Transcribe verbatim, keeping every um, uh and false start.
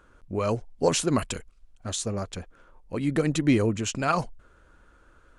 "Well, what's the matter?" asked the latter. "Are you going to be ill just now?"